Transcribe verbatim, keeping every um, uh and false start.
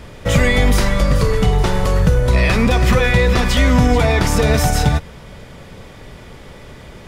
Dreams, and I pray that you exist.